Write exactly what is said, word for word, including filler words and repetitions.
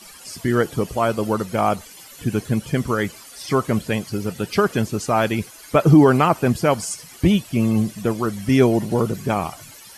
Spirit to apply the Word of God to the contemporary circumstances of the church and society, but who are not themselves speaking the revealed Word of God.